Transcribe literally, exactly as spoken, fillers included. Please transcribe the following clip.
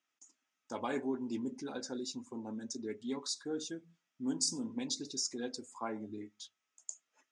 Dabei wurden die mittelalterlichen Fundamente der Georgskirche, Münzen und menschliche Skelette freigelegt.